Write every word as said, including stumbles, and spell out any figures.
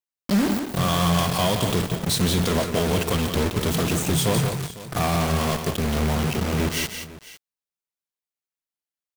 A, a o toto to, si myslím, trvá pol hoďku, ani toľko, to je fakt, že flusovať a potom normálne, že môžeš